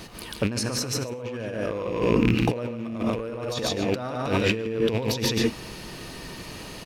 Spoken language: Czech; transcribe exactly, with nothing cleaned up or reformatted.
Dneska se stalo, že kolem projela tři auta, takže toho tři